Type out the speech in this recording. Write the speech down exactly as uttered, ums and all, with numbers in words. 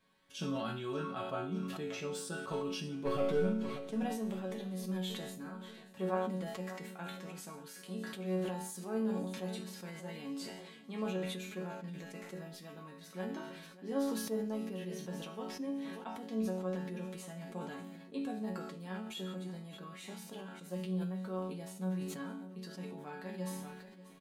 Czemu aniołem, a pani w tej książce kogo czyni bohaterem? Tym razem bohaterem jest mężczyzna, prywatny detektyw Artur Załuski, który wraz z wojną utracił swoje zajęcie. Nie może być już prywatnym detektywem z wiadomych względów, w związku z tym najpierw jest bezrobotny, a potem zakłada biuro pisania podań. I pewnego dnia przychodzi do niego siostra zaginionego jasnowidza, i tutaj uwaga, jasno,